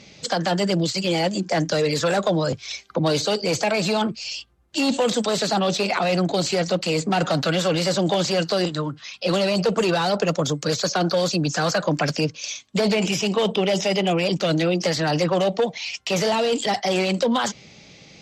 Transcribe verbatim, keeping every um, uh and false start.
cantantes de música y tanto de Venezuela como de, como de, esto, de esta región. Y por supuesto esta noche va a haber un concierto que es Marco Antonio Solís, es un concierto de, de un, es un evento privado, pero por supuesto están todos invitados a compartir del veinticinco de octubre al tres de noviembre el torneo internacional de joropo, que es la, la, el evento más